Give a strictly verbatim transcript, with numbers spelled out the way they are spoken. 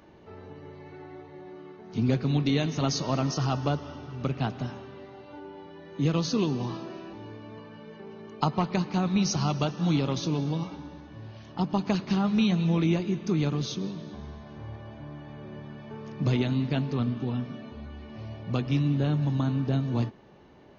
Hingga kemudian salah seorang sahabat berkata, "Ya Rasulullah, apakah kami sahabatmu ya Rasulullah? Apakah kami yang mulia itu ya Rasul?" Bayangkan tuan-puan, baginda memandang wajah